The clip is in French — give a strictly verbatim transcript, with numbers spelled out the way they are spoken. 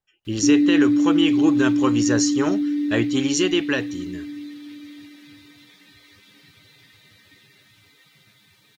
Ils étaient le premier groupe d'improvisation à utiliser des platines.